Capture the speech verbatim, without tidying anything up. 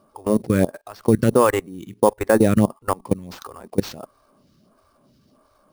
comunque ascoltatori di hip hop italiano non conoscono, e questa